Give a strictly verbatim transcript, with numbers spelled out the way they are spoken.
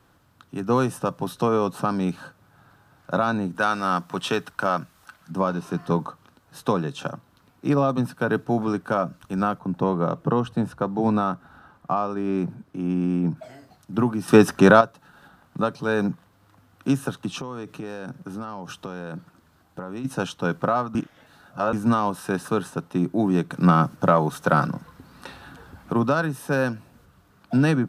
I doista postoje od samih ranih dana početka dvadesetog stoljeća. I Labinska republika i nakon toga Proštinska buna, ali i Drugi svjetski rat. Dakle, istarski čovjek je znao što je pravica, što je pravdi, ali znao se svrstati uvijek na pravu stranu. Rudari se ne bi